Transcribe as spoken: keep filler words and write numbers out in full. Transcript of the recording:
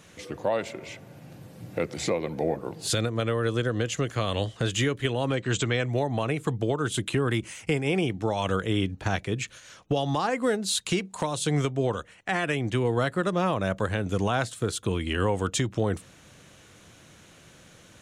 It's the crisis at the southern border. Senate Minority Leader Mitch McConnell has G O P lawmakers demand more money for border security in any broader aid package, while migrants keep crossing the border, adding to a record amount apprehended last fiscal year, over two point four